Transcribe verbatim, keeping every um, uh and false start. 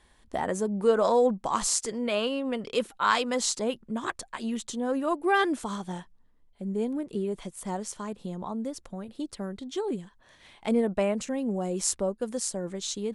That is a good old Boston name, and if I mistake not, I used to know your grandfather." And then when Edith had satisfied him on this point, he turned to Julia, and in a bantering way spoke of the service she had